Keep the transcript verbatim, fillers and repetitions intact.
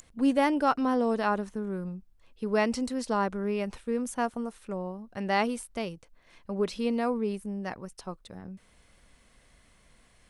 We then got my lord out of the room. He went into his library and threw himself on the floor, and there he stayed, and would hear no reason that was talked to him.